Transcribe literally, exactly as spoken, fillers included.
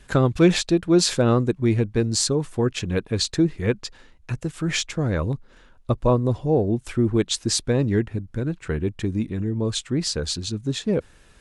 accomplished, it was found that we had been so fortunate as to hit, at the first trial, upon the hole through which the Spaniard had penetrated to the innermost recesses of the ship.